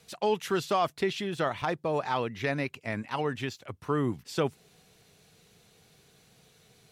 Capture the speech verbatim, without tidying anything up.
Ultra soft tissues are hypoallergenic and allergist approved. So